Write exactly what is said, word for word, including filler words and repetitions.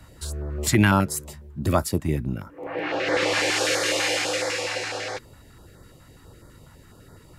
třináct dvacet jedna.